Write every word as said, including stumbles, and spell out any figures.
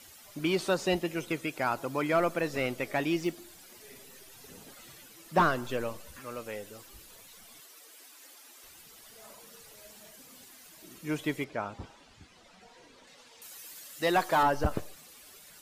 Bisso assente giustificato. Bogliolo presente. Calisi. D'Angelo. Non lo vedo. Giustificato. Della Casa.